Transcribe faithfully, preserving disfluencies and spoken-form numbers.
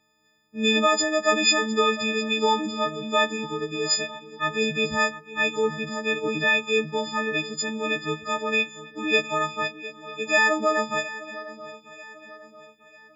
নির্বাচনে কমিশন দলটির নিবন্ধন বাতিল করে দিয়েছে। আপিল বিভাগ হাইকোর্ট বিভাগের ওই রায়কে বহাল রেখেছেন বলে প্রজ্ঞাপনে উল্লেখ করা হয়। এতে আরো বলা হয়,